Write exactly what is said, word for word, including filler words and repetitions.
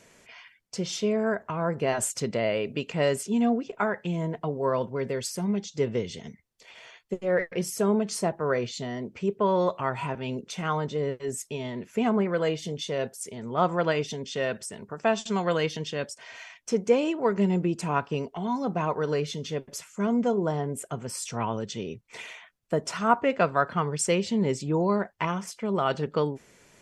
to share our guest today because, you know, we are in a world where there's so much division. There is so much separation. People are having challenges in family relationships, in love relationships, in professional relationships. Today, we're going to be talking all about relationships from the lens of astrology. The topic of our conversation is your astrological